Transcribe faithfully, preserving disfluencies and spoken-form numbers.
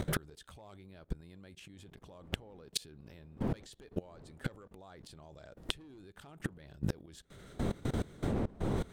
that's clogging up, and the inmates use it to clog toilets and, and fake spit wads and cover up lights and all that, to the contraband that was